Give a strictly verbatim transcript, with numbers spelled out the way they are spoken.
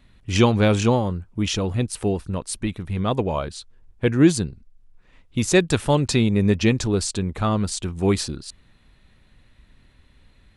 Jean Valjean, we shall henceforth not speak of him otherwise, had risen. He said to Fantine in the gentlest and calmest of voices,